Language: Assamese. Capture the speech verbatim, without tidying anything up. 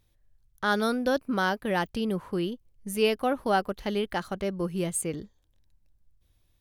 আনন্দত মাক ৰাতি নুশুই জীয়েকৰ শোৱা কোঠালীৰ কাষতে বহি আছিল